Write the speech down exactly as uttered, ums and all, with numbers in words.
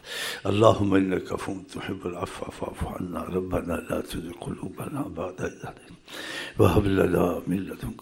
اللهم إنك عفو تحب العفو فاعف عنا. ربنا لا تزغ قلوبنا بعد إذ هديتنا وهب لنا من لدنك